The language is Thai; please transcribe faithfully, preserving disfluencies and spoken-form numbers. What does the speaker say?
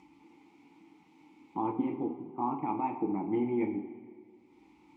อ๋อที่ผมอ๋อแถวบ้านผมแบบไม่มีแบบนี้